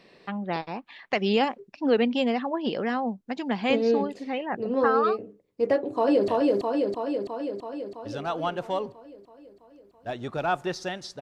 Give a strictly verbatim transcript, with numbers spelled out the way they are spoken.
Tăng giá. Tại vì á cái người bên kia người ta không có hiểu đâu, nói chung là hên Ừ, xui, tôi thấy là đúng cũng rồi, khó. người, người ta cũng khó hiểu, khó hiểu, khó hiểu, khó hiểu, khó hiểu, khó hiểu, khó hiểu, khó hiểu, Isn't that khó hiểu, khó wonderful? hiểu, khó hiểu, khó hiểu, khó hiểu, khó hiểu. That you could have this sense